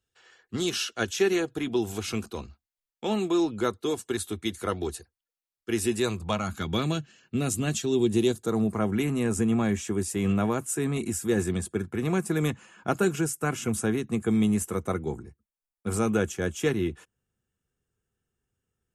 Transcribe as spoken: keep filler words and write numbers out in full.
Ниш Ачарья прибыл в Вашингтон. Он был готов приступить к работе. Президент Барак Обама назначил его директором управления, занимающегося инновациями и связями с предпринимателями, а также старшим советником министра торговли. Задача Ачарьи